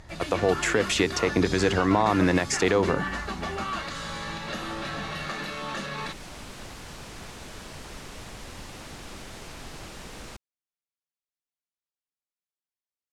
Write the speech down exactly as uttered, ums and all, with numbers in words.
of the whole trip she had taken to visit her mom in the next state over.